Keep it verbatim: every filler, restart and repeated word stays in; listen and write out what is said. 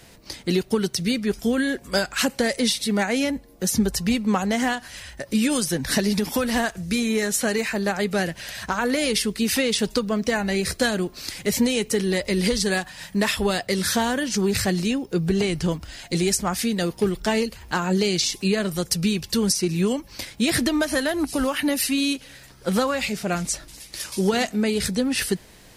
اللي يقول طبيب يقول حتى اجتماعيا اسم طبيب معناها يوزن، خليني نقولها بصريحة العبارة. علاش وكيفاش الطب متاعنا يختاروا اثنية الهجرة نحو الخارج ويخليوا بلادهم؟ اللي يسمع فينا ويقول القائل علاش يرضى طبيب تونسي اليوم يخدم مثلا نقولوا احنا في ضواحي فرنسا وما يخدمش في